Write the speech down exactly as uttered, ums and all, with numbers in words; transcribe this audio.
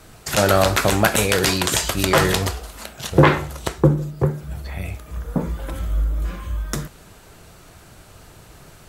going on from my Aries here. Okay.